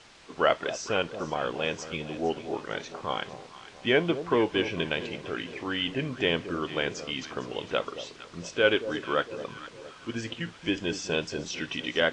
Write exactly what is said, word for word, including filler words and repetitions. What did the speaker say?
of rapid ascent for Meyer Lansky in the world of organized crime. The end of Prohibition in nineteen thirty-three didn't dampen Lansky's criminal endeavors. Instead, it redirected them. With his acute business sense and strategic